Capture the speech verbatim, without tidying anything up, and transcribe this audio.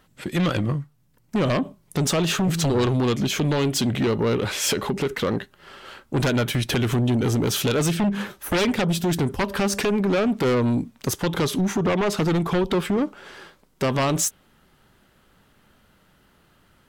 Für immer, immer? Ja, dann zahle ich fünfzehn Euro monatlich für neunzehn Gigabyte. Das ist ja komplett krank. Und dann natürlich telefonieren, S M S-Flat. Also ich finde, Frank habe ich durch den Podcast kennengelernt. Das Podcast U F O damals hatte den Code dafür. Da waren es